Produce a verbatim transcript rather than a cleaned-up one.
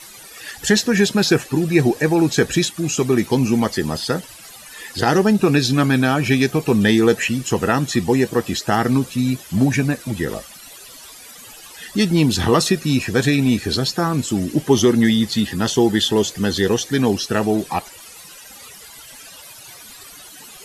Přestože jsme se v průběhu evoluce přizpůsobili konzumaci masa, zároveň to neznamená, že je to to nejlepší, co v rámci boje proti stárnutí můžeme udělat. Jedním z hlasitých veřejných zastánců upozorňujících na souvislost mezi rostlinnou stravou a